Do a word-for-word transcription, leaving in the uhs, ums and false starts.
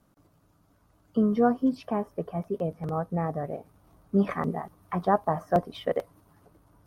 اینجا هیچ کس به کسی اعتماد نداره. میخندد. عجب بساطی شده.